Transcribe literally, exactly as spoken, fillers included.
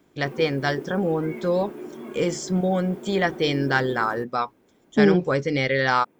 la tenda al tramonto e smonti la tenda all'alba, cioè non Mm, puoi tenere la